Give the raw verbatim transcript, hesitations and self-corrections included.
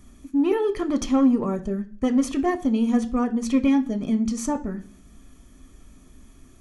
"I've merely come to tell you, Arthur, that Mister Bethany has brought Mister Danton in to supper."